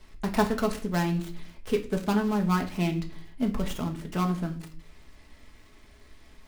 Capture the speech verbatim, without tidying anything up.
I cut across the range, kept the fun in my right hand, and pushed on for Jonathan.